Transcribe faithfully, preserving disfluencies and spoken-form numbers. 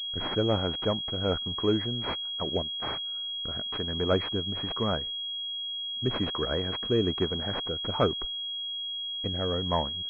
Priscilla has jumped to her conclusions at once, perhaps in emulation of Missus Gray. Missus Gray has clearly given Hester to hope, in her own mind,